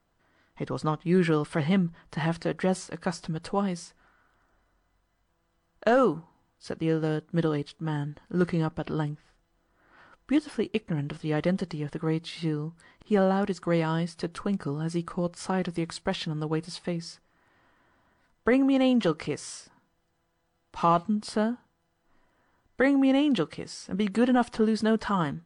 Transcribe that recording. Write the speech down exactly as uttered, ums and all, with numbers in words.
It was not usual for him to have to address a customer twice. "Oh!" said the alert middle-aged man, looking up at length. Beautifully ignorant of the identity of the great Jules, he allowed his grey eyes to twinkle as he caught sight of the expression on the waiter's face. "Bring me an angel kiss." "Pardon, sir?" "Bring me an angel kiss, and be good enough to lose no time.